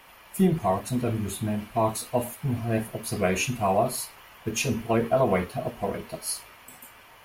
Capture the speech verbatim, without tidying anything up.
Theme parks and amusement parks often have observation towers which employ elevator operators.